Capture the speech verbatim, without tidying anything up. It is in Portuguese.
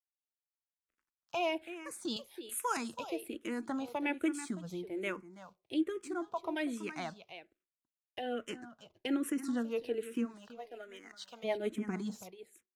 É, assim, foi. É que assim, eh, também foi minha época de chuvas, entendeu? Então tirou um pouco a magia. É. Eu, eu, eu não sei se tu já viu aquele filme. Como é que é o nome? Acho que é Meia-Noite em Paris.